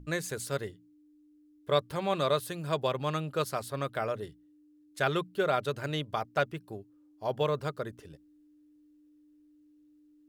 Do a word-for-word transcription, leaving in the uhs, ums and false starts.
ମାନେ ଶେଷରେ, ପ୍ରଥମ ନରସିଂହବର୍ମନଙ୍କ ଶାସନ କାଳରେ ଚାଲୁକ୍ୟ ରାଜଧାନୀ ବାତାପିକୁ ଅବରୋଧ କରିଥିଲେ।